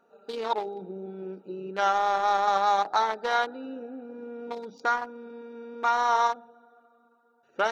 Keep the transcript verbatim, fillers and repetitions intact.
يوم إلى أجل مسمى